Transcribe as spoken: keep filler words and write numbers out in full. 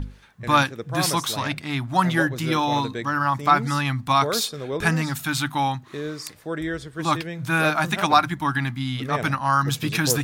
But this looks land. like a one-year deal, right around five million bucks, pending a physical. Is forty years of receiving Look, the, I think a lot of people are going to be up in arms because they